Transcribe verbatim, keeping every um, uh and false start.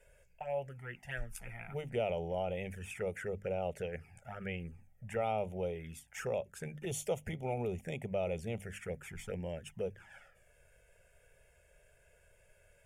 all the great talents they have. We've got a lot of infrastructure up at Alto. I mean, driveways, trucks, and it's stuff people don't really think about as infrastructure so much, but